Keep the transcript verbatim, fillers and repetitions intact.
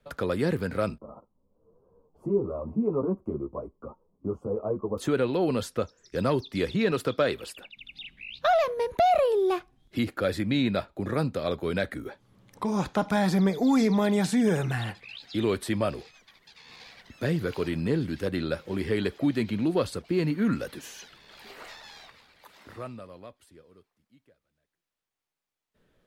matkalla järven rantaan. Siellä on hieno retkeilypaikka, jossa he aikovat syödä lounasta ja nauttia hienosta päivästä. Olemme perillä, hihkaisi Miina, kun ranta alkoi näkyä. Kohta pääsemme uimaan ja syömään, iloitsi Manu. Päiväkodin Nelly-tädillä oli heille kuitenkin luvassa pieni yllätys. Rannalla lapsia odotti ikävä näky.